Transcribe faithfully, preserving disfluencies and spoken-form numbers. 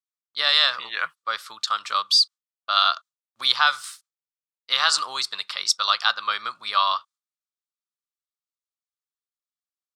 Yeah, yeah, yeah. Both full-time jobs. But we have, it hasn't always been the case, but like at the moment we are